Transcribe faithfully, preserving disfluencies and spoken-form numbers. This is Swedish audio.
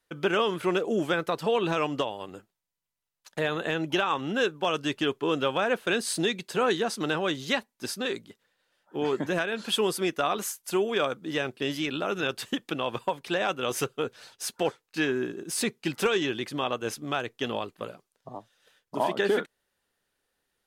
beröm från ett oväntat håll häromdagen. En, en granne bara dyker upp och undrar, vad är det för en snygg tröja som den har, jättesnygg. Och det här är en person som inte alls, tror jag, egentligen gillar den här typen av, av kläder, alltså sport, eh, cykeltröjor, liksom alla dess märken och allt vad det är. Ja. Då fick ja, jag